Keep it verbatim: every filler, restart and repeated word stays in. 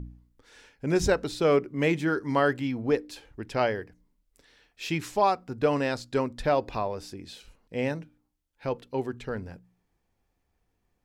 In this episode, Major Margie Witt retired. She fought the Don't Ask, Don't Tell policies and helped overturn that.